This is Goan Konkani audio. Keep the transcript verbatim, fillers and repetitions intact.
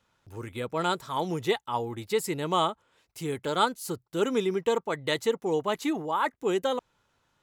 भुरगेपणांत हांव म्हजे आवडीचे सिनेमा थियेटरांत सत्तर मी.मी. पड्ड्याचेर पळोवपाची वाट पळयतालों.